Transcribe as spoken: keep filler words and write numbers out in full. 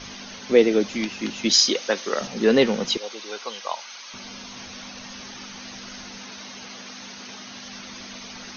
为这个剧去去写的歌，我觉得那种的契合度就会更高。